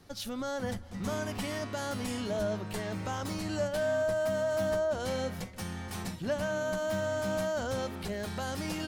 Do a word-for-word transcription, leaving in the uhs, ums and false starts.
Much for money, money can't buy me love, can't buy me love. Love can't buy me love.